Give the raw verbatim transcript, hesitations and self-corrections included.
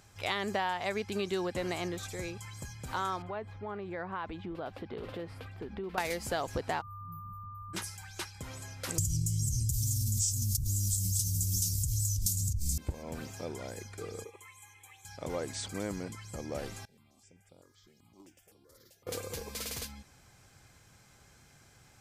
and uh, everything you do within the industry. Um, what's one of your hobbies you love to do, just to do by yourself without? Um, I like uh, I like swimming. I like sometimes shooting hoops. I like uh,